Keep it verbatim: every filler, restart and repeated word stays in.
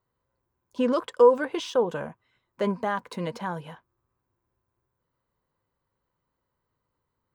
He looked over his shoulder, then back to Natalia.